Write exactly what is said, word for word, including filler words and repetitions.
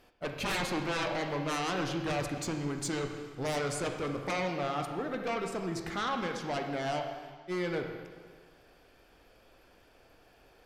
at Castledale on the line as you guys continue to line us up on the phone lines. But we're going to go to some of these comments right now. And uh,